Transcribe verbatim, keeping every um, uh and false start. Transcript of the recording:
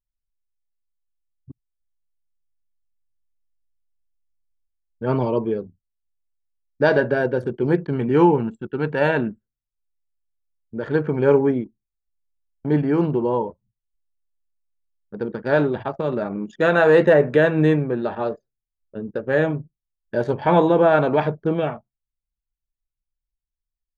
يا نهار ابيض. لا ده ده ده ستمائة مليون مش ستمائة الف. داخلين في مليار وي. مليون دولار. انت متخيل اللي حصل؟ يعني المشكله انا بقيت اتجنن من اللي حصل. انت فاهم؟ يا سبحان الله بقى، انا الواحد طمع.